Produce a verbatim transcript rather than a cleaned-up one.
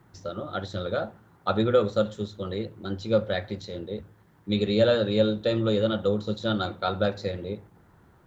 ఇస్తాను అడిషనల్గా. అవి కూడా ఒకసారి చూసుకోండి, మంచిగా ప్రాక్టీస్ చేయండి. మీకు రియల్ రియల్ టైంలో ఏదైనా డౌట్స్ వచ్చినా నాకు కాల్ బ్యాక్ చేయండి.